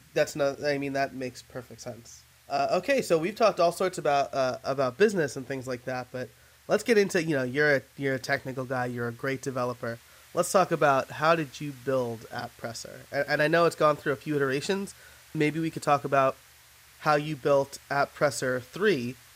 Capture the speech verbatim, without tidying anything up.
That's not, I mean, that makes perfect sense. Uh, okay, so we've talked all sorts about uh, about business and things like that, but let's get into, you know, you're a, you're a technical guy, you're a great developer. Let's talk about how did you build AppPresser? And, and I know it's gone through a few iterations. Maybe we could talk about how you built AppPresser three